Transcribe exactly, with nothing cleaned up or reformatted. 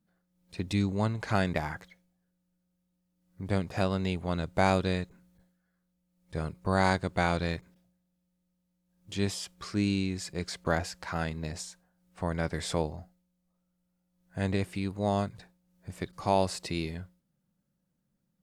to do one kind act. Don't tell anyone about it. Don't brag about it. Just please express kindness for another soul. And if you want, if it calls to you,